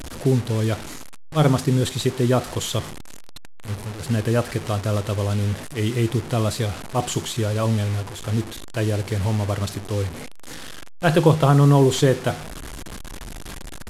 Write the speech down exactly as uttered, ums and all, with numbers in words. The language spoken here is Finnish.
kuntoon ja varmasti myöskin sitten jatkossa, jos näitä jatketaan tällä tavalla, niin ei, ei tule tällaisia lapsuksia ja ongelmia, koska nyt tämän jälkeen homma varmasti toimii. Lähtökohtahan on ollut se, että